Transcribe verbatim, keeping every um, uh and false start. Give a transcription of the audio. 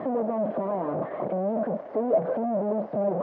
was on fire, and you could see a thin blue smoke